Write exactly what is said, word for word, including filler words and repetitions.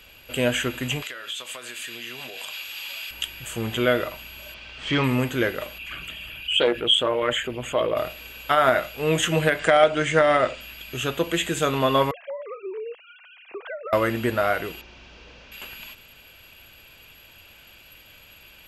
Quem achou que o Jim Carrey só fazia filme de humor. Foi muito legal. Filme muito legal. Isso aí, pessoal, acho que eu vou falar. Ah, um último recado, eu já, eu já tô pesquisando uma nova ao N binário.